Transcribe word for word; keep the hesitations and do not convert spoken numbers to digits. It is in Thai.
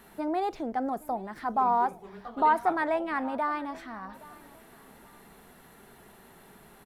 ยังไม่ได้ถึงกำหนดส่งนะคะบอสบอสจะมาเล่นงานไม่ได้นะคะ